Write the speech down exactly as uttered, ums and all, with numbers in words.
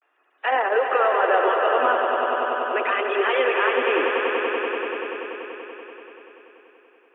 Eh, lu kalau ada motor mah naik anjing aja, naik anjing.